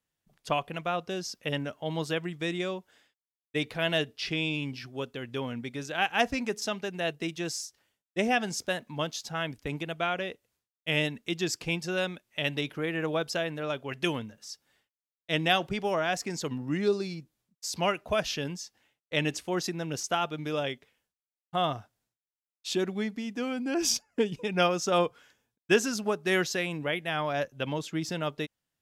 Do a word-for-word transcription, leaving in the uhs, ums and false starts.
talking about this, and almost every video, they kind of change what they're doing, because I, I think it's something that they just, they haven't spent much time thinking about it, and it just came to them, and they created a website, and they're like, we're doing this. And now people are asking some really smart questions, and it's forcing them to stop and be like, huh, should we be doing this? You know, so this is what they're saying right now at the most recent update.